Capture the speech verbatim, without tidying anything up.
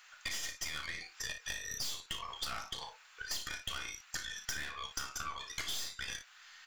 effettivamente è sottovalutato rispetto ai tre virgola ottantanove di possibile